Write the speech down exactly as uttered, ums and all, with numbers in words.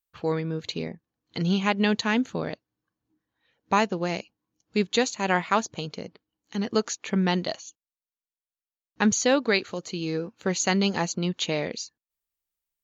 before we moved here, and he had no time for it. By the way, we've just had our house painted, and it looks tremendous. I'm so grateful to you for sending us new chairs.